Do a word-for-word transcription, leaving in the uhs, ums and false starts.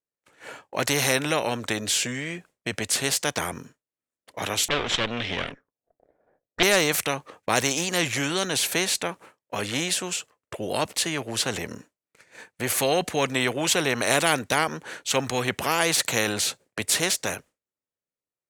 Og det handler om den syge ved Betesda-dammen. Og der står sådan her. Derefter var det en af jødernes fester, og Jesus drog op til Jerusalem. Ved forporten i Jerusalem er der en dam, som på hebraisk kaldes Betesda.